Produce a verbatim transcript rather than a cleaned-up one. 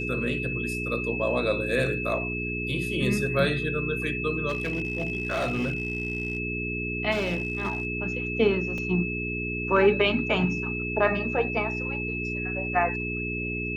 também, que a polícia tratou mal a galera e tal. Enfim, uhum. Você vai gerando um efeito dominó que é muito complicado, né? É, não, com certeza, assim. Foi bem tenso. Pra mim foi tenso o início, na verdade, porque